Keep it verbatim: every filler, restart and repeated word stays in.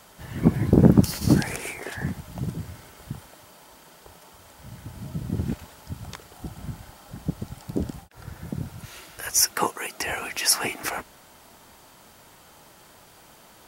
Right here. That's the goat right there. We're just waiting for him.